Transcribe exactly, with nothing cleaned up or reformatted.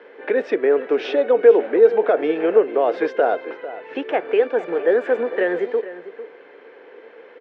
Crescimento chegam pelo mesmo caminho no nosso estado. Fique atento às mudanças no trânsito